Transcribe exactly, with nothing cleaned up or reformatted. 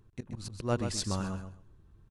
It was a bloody smile.